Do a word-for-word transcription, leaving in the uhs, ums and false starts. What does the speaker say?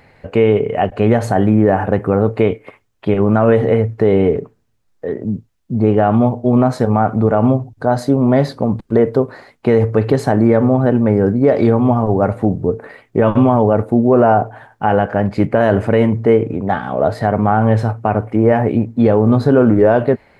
que aquellas salidas. Recuerdo que, que una vez este, eh, llegamos una semana, duramos casi un mes completo, que después que salíamos del mediodía íbamos a jugar fútbol. Íbamos a jugar fútbol a, a la canchita de al frente y nada, ahora se armaban esas partidas y, y a uno se le olvidaba que